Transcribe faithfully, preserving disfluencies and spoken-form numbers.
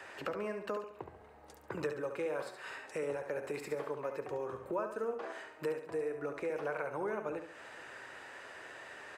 equipamiento. Desbloqueas eh, la característica de combate por cuatro, desbloqueas la ranura, ¿vale?